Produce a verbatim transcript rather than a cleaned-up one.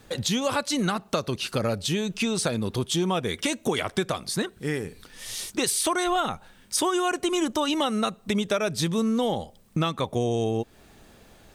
じゅうはちになった時からじゅうきゅうさいの途中まで結構やってたんですね、ええ、でそれはそう言われてみると今になってみたら自分のなんかこう